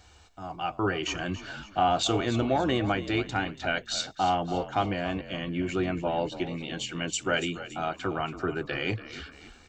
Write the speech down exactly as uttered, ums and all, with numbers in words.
Um, operation. Uh, so in the morning, my daytime techs um, will come in and usually involves getting the instruments ready uh, to run for the day.